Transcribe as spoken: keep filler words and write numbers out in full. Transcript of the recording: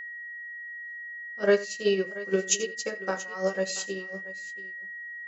Россию включите, канал Россию.